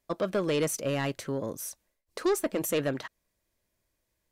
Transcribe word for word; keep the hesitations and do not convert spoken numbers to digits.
help of the latest A I tools, tools that can save them time.